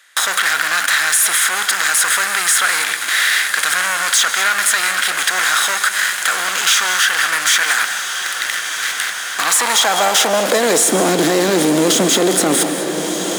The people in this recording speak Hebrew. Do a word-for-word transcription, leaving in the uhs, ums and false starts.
חוק להגנת הספרות והסופרים בישראל. כתבנו עמוד שפירא מציין כי ביטול החוק טעון אישור של הממשלה. הנשיא לשעבר שמעון פרס מועד היה לבין ראש ממשלת צרפת